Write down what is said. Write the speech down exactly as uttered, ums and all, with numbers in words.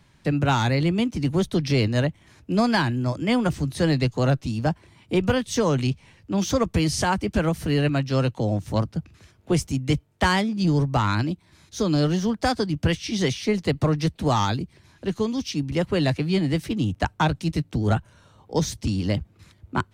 sembrare, elementi di questo genere non hanno né una funzione decorativa e i braccioli non sono pensati per offrire maggiore comfort. Questi dettagli urbani sono il risultato di precise scelte progettuali riconducibili a quella che viene definita architettura ostile. Ma